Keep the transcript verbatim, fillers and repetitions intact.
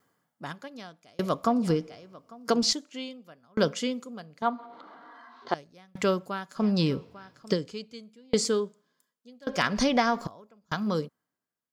Bạn có nhờ cậy vào công việc, công sức riêng và nỗ lực riêng của mình không? Thời gian trôi qua không nhiều từ khi tin Chúa Giêsu, nhưng tôi cảm thấy đau khổ trong khoảng mười năm.